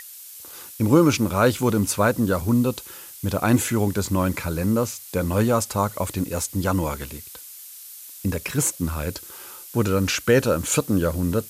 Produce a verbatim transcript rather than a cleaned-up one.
Im Römischen Reich wurde im zweiten Jahrhundert mit der Einführung des neuen Kalenders der Neujahrstag auf den ersten Januar gelegt. In der Christenheit wurde dann später im vierten Jahrhundert